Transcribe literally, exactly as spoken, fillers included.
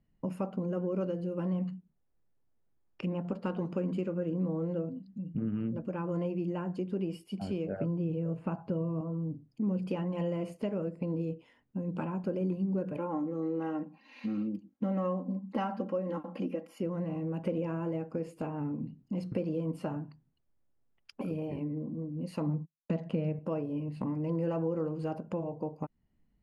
ho fatto un lavoro da giovane che mi ha portato un po' in giro per il mondo. Mhm. Lavoravo nei villaggi Ah, turistici e certo. quindi ho fatto mm, molti anni all'estero e quindi ho imparato le lingue, però non, mm, non ho dato poi un'applicazione materiale a questa esperienza. E, Capito. mm, insomma, perché poi insomma, nel mio lavoro l'ho usata poco qua.